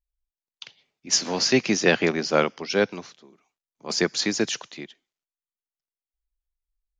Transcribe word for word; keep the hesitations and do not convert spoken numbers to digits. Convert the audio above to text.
E se você quiser realizar o projeto no futuro, você precisa discutir.